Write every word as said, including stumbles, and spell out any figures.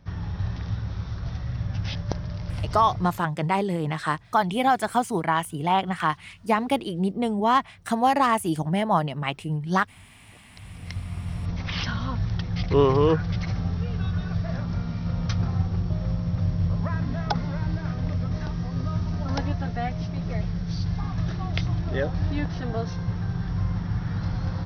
ก็มาฟังกันได้เลยนะคะก่อนที่เราจะเข้าสู่ราศีแรกนะคะย้ำกันอีกนิดนึงว่าคำว่าราศีของแม่หมอเนี่ยหมายถึงลักชอบอือฮึLook at the back speaker. Yep. Huge symbols.